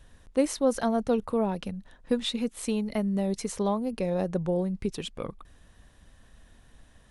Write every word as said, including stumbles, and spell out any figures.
This was Anatol Kuragin, whom she had seen and noticed long ago at the ball in Petersburg.